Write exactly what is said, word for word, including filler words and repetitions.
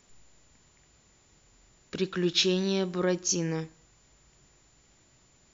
приключения буратино